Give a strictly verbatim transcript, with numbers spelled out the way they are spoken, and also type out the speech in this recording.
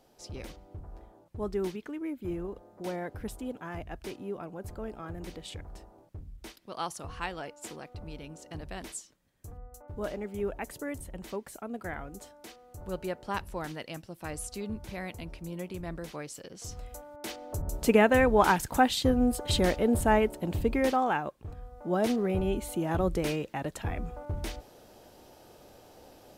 you. We'll do a weekly review where Christy and I update you on what's going on in the district. We'll also highlight select meetings and events. We'll interview experts and folks on the ground. We'll be a platform that amplifies student, parent, and community member voices. Together, we'll ask questions, share insights, and figure it all out, one rainy Seattle day at a time.